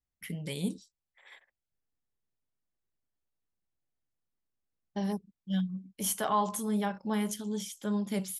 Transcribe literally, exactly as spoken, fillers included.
mümkün değil. Evet. Ya, işte altını yakmaya çalıştım, tepsi